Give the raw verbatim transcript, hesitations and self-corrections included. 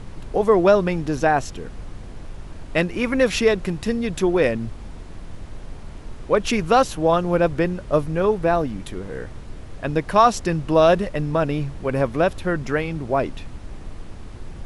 overwhelming disaster. And even if she had continued to win, what she thus won would have been of no value to her, and the cost in blood and money would have left her drained white.